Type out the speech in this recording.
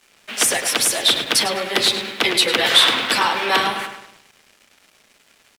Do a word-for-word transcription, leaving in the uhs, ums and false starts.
Sex obsession, television, intervention, cottonmouth.